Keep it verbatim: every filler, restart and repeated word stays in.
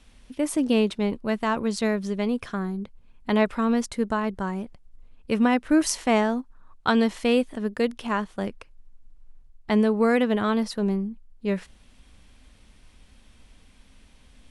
this engagement without reserves of any kind, and I promise to abide by it. If my proofs fail, on the faith of a good Catholic, and the word of an honest woman, your